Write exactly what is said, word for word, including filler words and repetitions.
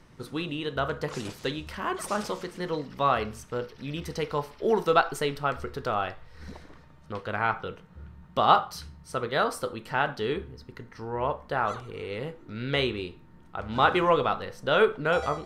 because we need another Deku Leaf. Though you can slice off its little vines, but you need to take off all of them at the same time for it to die. It's not going to happen. But something else that we can do is we could drop down here. Maybe. I might be wrong about this. No, no, I'm,